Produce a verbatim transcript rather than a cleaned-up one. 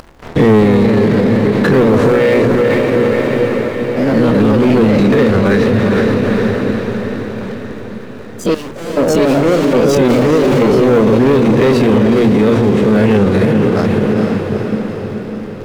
Eh, creo que fue en el dos mil veintitrés, me parece. Sí, sí, sí, dos mil veintitrés y dos mil veintidós fue un año que